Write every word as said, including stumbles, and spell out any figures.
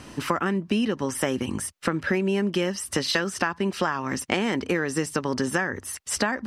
For unbeatable savings, from premium gifts to show-stopping flowers and irresistible desserts, start